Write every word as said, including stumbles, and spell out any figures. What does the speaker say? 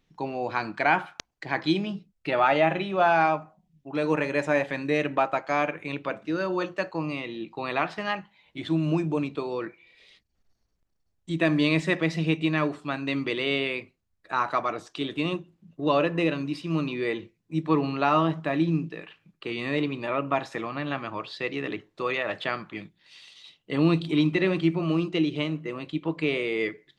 como Handcraft, Hakimi, que vaya arriba, luego regresa a defender, va a atacar. En el partido de vuelta con el, con el Arsenal hizo un muy bonito gol. Y también ese P S G tiene a Ousmane Dembélé, a Kvaratskhelia, tienen jugadores de grandísimo nivel. Y por un lado está el Inter, que viene de eliminar al Barcelona en la mejor serie de la historia de la Champions. Es un, el Inter es un equipo muy inteligente, un equipo que